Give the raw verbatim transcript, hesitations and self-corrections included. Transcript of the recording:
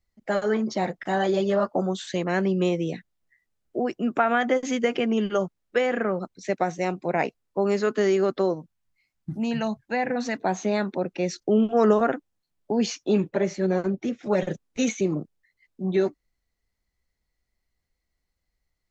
He estado encharcada, ya lleva como semana y media. Uy, para más decirte que ni los perros se pasean por ahí. Con eso te digo todo. Ni los perros se pasean porque es un olor, uy, impresionante y fuertísimo. Yo